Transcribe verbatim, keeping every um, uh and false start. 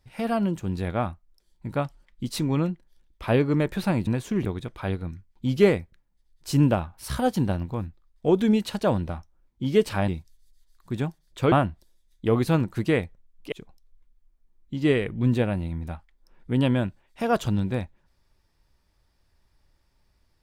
해라는 존재가, 그러니까 이 친구는 밝음의 표상이죠. 술이죠, 그죠? 밝음. 이게 진다, 사라진다는 건 어둠이 찾아온다. 이게 자연이, 그죠? 절만 여기선 그게 깨죠. 이게 문제라는 얘기입니다. 왜냐하면 해가 졌는데